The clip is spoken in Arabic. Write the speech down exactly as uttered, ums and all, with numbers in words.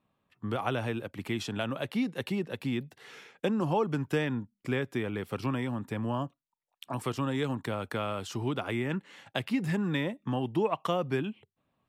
على هاي الابليكيشن، لأنه أكيد أكيد أكيد إنه هول بنتين ثلاثة يلي فرجونا إياهم تيموا أو فرجونا إياهم ك كشهود عيان، أكيد هن موضوع قابل